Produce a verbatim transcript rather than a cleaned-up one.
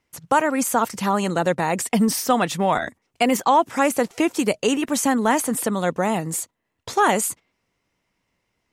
buttery soft Italian leather bags, and so much more. And is all priced at fifty to eighty percent less than similar brands. Plus,